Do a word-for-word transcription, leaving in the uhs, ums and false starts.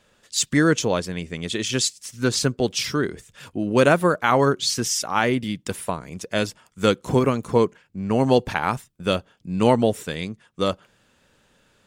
spiritualize anything. It's, it's just the simple truth. Whatever our society defines as the quote-unquote normal path, the normal thing, the